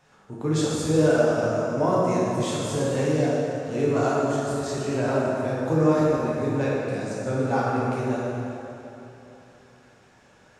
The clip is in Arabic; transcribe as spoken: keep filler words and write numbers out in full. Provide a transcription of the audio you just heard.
وكل شخصية ماضي، يعني في الشخصية اللي هي طيبة أوي وشخصية شريرة أوي، فاهم؟ كل واحد بيجيب لك أسباب اللي عملت كده.